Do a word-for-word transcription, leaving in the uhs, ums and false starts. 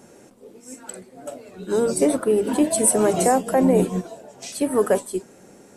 numva ijwi ry'ikizima cya kane kivuga kiti